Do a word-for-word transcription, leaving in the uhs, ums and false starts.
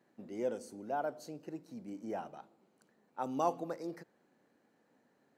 da ya rasu larabcin kirki bai iya ba, amma kuma in